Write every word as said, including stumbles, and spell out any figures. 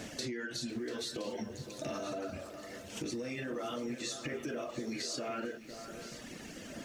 Here, this is real stone. Uh, it was laying around. We just picked it up and we sawed it.